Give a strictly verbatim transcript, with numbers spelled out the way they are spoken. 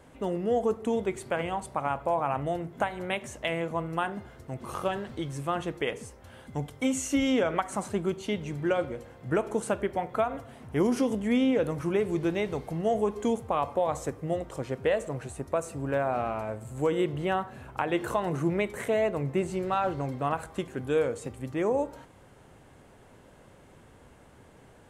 Donc, mon retour d'expérience par rapport à la montre Timex Ironman, donc Run X vingt G P S. Donc ici Maxence Rigotier du blog blog course à pied point com et aujourd'hui donc je voulais vous donner donc mon retour par rapport à cette montre G P S. Donc je ne sais pas si vous la voyez bien à l'écran, donc je vous mettrai donc des images donc dans l'article de cette vidéo.